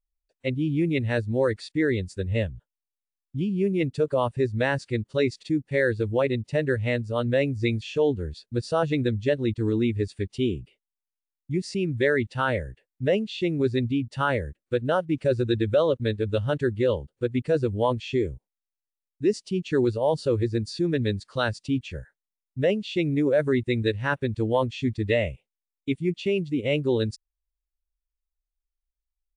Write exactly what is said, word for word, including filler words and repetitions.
And Yi Union has more experience than him. Yi Union took off his mask and placed two pairs of white and tender hands on Meng Xing's shoulders, massaging them gently to relieve his fatigue. You seem very tired. Meng Xing was indeed tired, but not because of the development of the Hunter Guild, but because of Wang Shu. This teacher was also his and Sumanman's class teacher. Meng Xing knew everything that happened to Wang Shu today. If you change the angle and